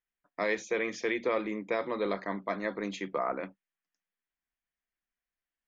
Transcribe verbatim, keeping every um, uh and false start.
A essere inserito all'interno della campagna principale.